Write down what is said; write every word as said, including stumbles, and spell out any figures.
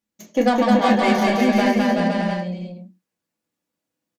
Eski zamanlarda yaşadığım ben değilim.